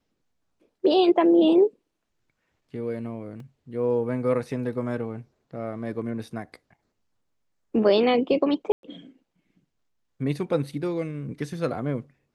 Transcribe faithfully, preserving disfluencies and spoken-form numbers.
Bien, también. Qué bueno, weón. Yo vengo recién de comer, weón. Estaba- me comí un snack. Buena, ¿qué comiste? Me hice un pancito con queso y salame, weón.